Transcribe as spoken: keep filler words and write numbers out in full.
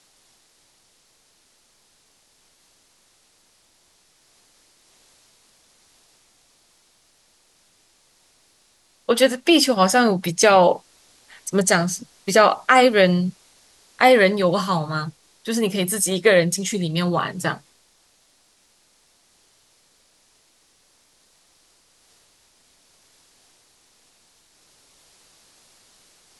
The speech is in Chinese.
我觉得壁球好像有比较怎么讲，比较 i 人 i 人友好吗？就是你可以自己一个人进去里面玩这样。